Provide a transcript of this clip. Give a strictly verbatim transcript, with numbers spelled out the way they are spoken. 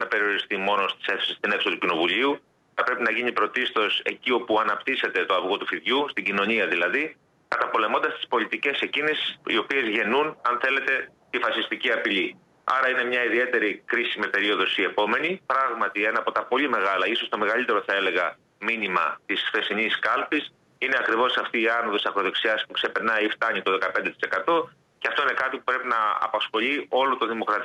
να περιοριστεί μόνο στην αίθουσα του Κοινοβουλίου. Θα πρέπει να γίνει πρωτίστως εκεί όπου αναπτύσσεται το αυγό του φιδιού, στην κοινωνία δηλαδή, καταπολεμώντας τις πολιτικές εκείνες οι οποίες γεννούν, αν θέλετε, τη φασιστική απειλή. Άρα είναι μια ιδιαίτερη κρίσιμη περίοδος η επόμενη. Πράγματι, ένα από τα πολύ μεγάλα, ίσως το μεγαλύτερο θα έλεγα, μήνυμα της χθεσινής κάλπης είναι ακριβώς αυτή η άνοδος ακροδεξιάς που ξεπερνάει ή φτάνει το δεκαπέντε τοις εκατό και αυτό είναι κάτι που πρέπει να απασχολεί όλο το δημοκρατικό